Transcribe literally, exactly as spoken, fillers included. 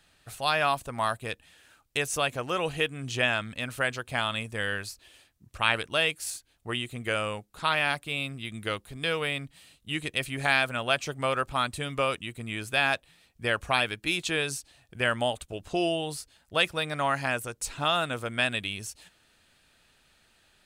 fly off the market. It's like a little hidden gem in Frederick County. There's private lakes where you can go kayaking, you can go canoeing. You can, if you have an electric motor pontoon boat, you can use that. There are private beaches. There are multiple pools. Lake Linganore has a ton of amenities.